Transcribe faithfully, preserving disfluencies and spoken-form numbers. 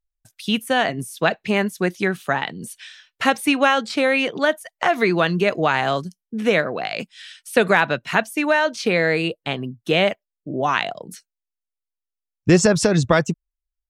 pizza and sweatpants with your friends. Pepsi Wild Cherry lets everyone get wild their way. So grab a Pepsi Wild Cherry and get wild. This episode is brought to you